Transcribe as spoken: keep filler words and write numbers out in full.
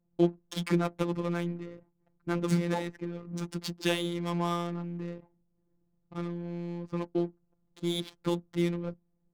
大きくなったことがないんで、なんとも言えないですけど、ずっとちっちゃいままなんで、あのー、その大きい人っていうのが